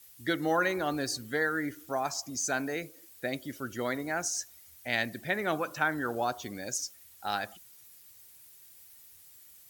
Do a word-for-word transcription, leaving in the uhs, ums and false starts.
Good morning on this very frosty Sunday. Thank you for joining us. And depending on what time you're watching this, uh, if